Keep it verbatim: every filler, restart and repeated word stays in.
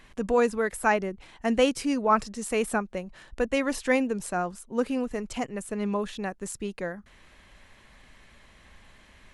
The boys were excited, and they too wanted to say something, but they restrained themselves, looking with intentness and emotion at the speaker.